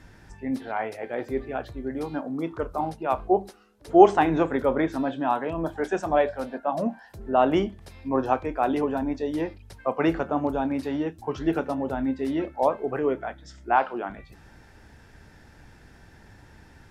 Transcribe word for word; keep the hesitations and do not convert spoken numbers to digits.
Skin dry है। Guys, ये थी आज की वीडियो। मैं उम्मीद करता हूँ कि आपको फोर साइंस ऑफ रिकवरी समझ में आ गए। और मैं फिर से समराइज कर देता हूँ। लाली मुरझा के काली हो जानी चाहिए, पपड़ी खत्म हो जानी चाहिए, खुजली खत्म हो जानी चाहिए और उभरे हुए पैचेस फ्लैट हो जाने चाहिए।